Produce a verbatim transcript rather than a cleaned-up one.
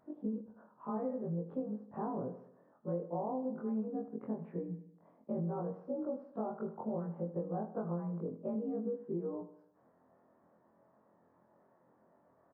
A heap higher than the king's palace lay all the grain of the country, and not a single stalk of corn had been left behind in any of the fields.